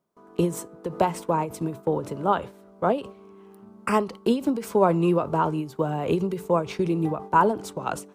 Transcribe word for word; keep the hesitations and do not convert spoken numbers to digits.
is the best way to move forward in life, right? And even before I knew what values were, even before I truly knew what balance was,